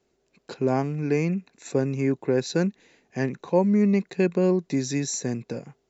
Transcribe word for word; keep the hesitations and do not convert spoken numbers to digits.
Klang Lane Fernhill Crescent and Communicable Disease Centre